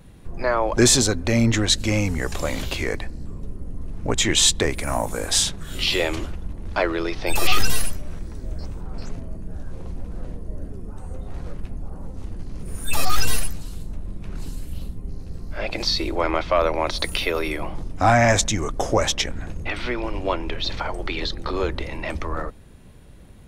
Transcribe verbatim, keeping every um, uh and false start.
Now... This is a dangerous game you're playing, kid. What's your stake in all this? Jim, I really think we should... I can see why my father wants to kill you. I asked you a question. Everyone wonders if I will be as good an emperor